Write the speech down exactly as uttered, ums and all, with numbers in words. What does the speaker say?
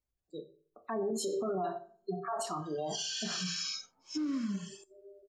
对，他引起混乱，引发抢劫。嗯，